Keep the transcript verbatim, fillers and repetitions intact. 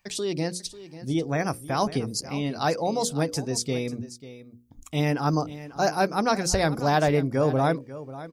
actually against the Atlanta Falcons, and I almost went to this game, and I'm I, I'm not going to say I'm glad I didn't go, but I'm